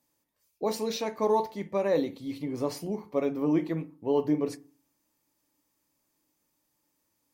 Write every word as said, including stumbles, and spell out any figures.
Ось лише короткий перелік їхніх заслуг перед великим Володимирським